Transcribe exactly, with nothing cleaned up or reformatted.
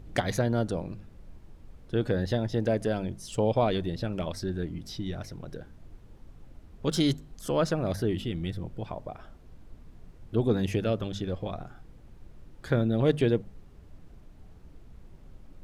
改善那种，就是可能像现在这样说话有点像老师的语气啊什么的。我其实说话像老师的语气也没什么不好吧，如果能学到东西的话，可能会觉得